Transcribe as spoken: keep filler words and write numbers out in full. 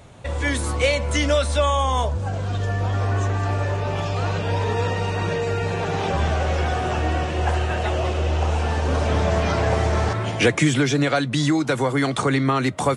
Dreyfus est innocent. J'accuse le général Billot d'avoir eu entre les mains les preuves